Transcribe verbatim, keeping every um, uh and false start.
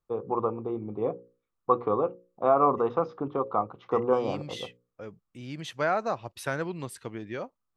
e, burada mı değil mi diye bakıyorlar. Eğer E, oradaysan sıkıntı yok kanka. e, Çıkabiliyorsun yani iyiymiş. öyle. E, iyiymiş bayağı da hapishane bunu nasıl kabul ediyor?